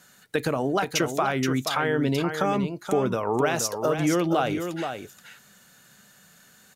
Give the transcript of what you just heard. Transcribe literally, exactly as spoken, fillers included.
that could electrify, that could electrify your retirement, your retirement income, income for the rest, for the rest of, your, of your life.